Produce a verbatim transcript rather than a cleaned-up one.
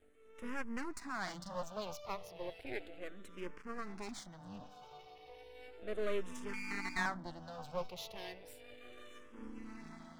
To have no tie until as late as possible appeared to him to be a prolongation of youth. Middle-aged young men abounded in those rakish times.